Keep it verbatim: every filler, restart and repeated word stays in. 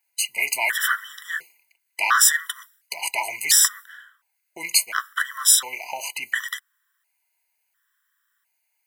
weltweit da sind und auch darum wissen und soll auch die